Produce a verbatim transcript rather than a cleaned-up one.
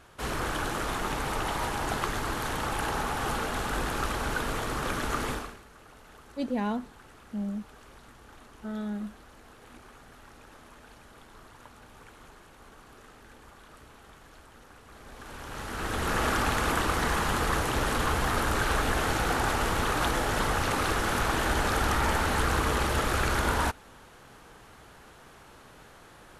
一条，嗯，嗯。